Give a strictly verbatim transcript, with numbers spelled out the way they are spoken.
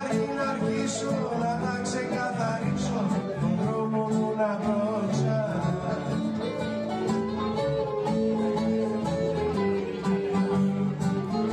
Να αρχίσω να τα ξεκαθαρίσω τον δρόμο μου να βρω ξανά.